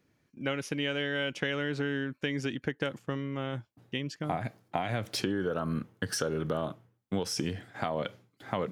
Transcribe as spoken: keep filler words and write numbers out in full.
notice any other uh, trailers or things that you picked up from uh, Gamescom? I I have two that I'm excited about. We'll see how it how it